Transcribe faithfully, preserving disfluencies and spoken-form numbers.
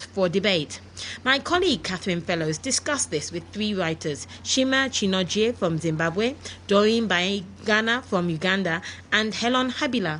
for debate. My colleague Catherine Fellows discussed this with three writers: Shima Chinojie from Zimbabwe, Doreen Baigana from Uganda, and Helen Habila